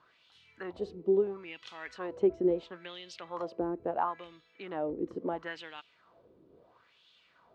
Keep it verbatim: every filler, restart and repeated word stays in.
it just blew me apart. So It Takes a Nation of Millions to Hold Us Back. That album, you know, it's my desert.